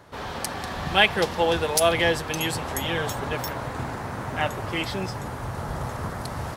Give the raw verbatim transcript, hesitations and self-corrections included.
micro pulley that a lot of guys have been using for years for different applications.